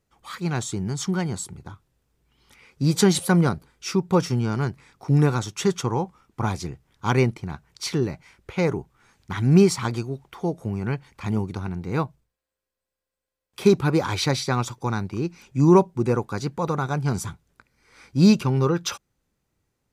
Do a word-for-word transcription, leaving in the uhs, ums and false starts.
확인할 수 있는 순간이었습니다. 이천십삼 년 슈퍼주니어는 국내 가수 최초로 브라질, 아르헨티나, 칠레, 페루, 남미 사 개국 투어 공연을 다녀오기도 하는데요. K-팝이 아시아 시장을 석권한 뒤 유럽 무대로까지 뻗어나간 현상. 이 경로를 처